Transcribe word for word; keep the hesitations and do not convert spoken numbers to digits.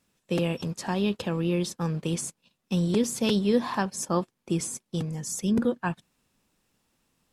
their entire careers on this, and you say you have solved this in a single afternoon.